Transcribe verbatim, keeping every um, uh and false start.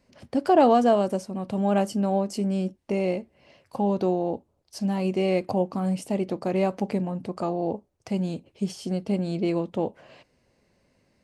だからわざわざその友達のお家に行ってコードをつないで交換したりとかレアポケモンとかを手に必死に手に入れようと